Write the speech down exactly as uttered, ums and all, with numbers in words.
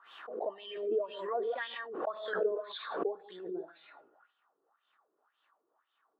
Communion Russian Orthodox World Bureau.